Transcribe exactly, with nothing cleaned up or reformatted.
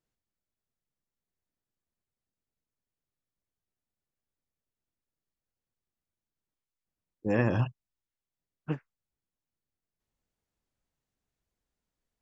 ياه.